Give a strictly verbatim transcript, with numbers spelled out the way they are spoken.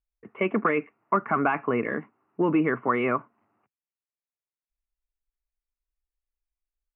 take a break, or come back later. We'll be here for you.